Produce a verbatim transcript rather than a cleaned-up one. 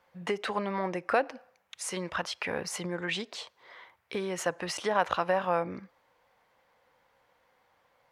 détournement des codes. C'est une pratique euh, sémiologique et ça peut se lire à travers... Euh,